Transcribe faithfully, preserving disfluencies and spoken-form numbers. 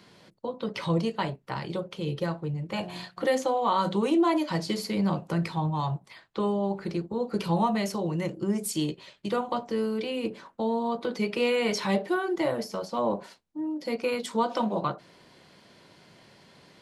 또 결의가 있다. 이렇게 얘기하고 있는데, 그래서 아, 노인만이 가질 수 있는 어떤 경험, 또 그리고 그 경험에서 오는 의지, 이런 것들이 어, 또 되게 잘 표현되어 있어서 음, 되게 좋았던 것 같아요.